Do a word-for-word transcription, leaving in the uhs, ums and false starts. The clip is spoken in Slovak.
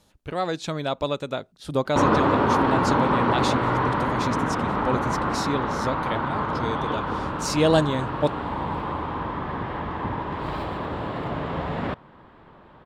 Prvá vec, čo mi napadla, teda sú dokázateľné už financovanie našich týchto fašistických politických síl z Kremľa, čo je teda cieľenie od